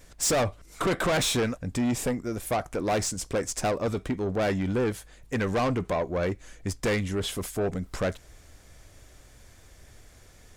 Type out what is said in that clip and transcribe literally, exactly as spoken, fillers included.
So, quick question, and do you think that the fact that license plates tell other people where you live in a roundabout way is dangerous for forming prejudice?